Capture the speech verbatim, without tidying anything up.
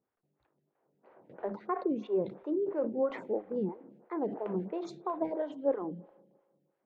It hat ús hjir tige goed foar gien en wy komme bist al wer ris werom.